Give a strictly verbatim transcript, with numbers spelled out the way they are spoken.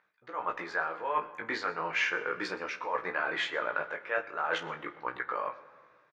Dramatizálva bizonyos, bizonyos kardinális jeleneteket, lásd mondjuk mondjuk a